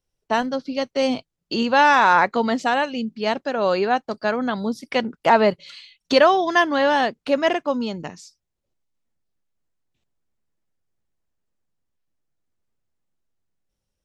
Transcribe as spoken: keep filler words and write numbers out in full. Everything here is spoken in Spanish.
Tanto, fíjate, iba a comenzar a limpiar, pero iba a tocar una música. A ver, quiero una nueva. ¿Qué me recomiendas?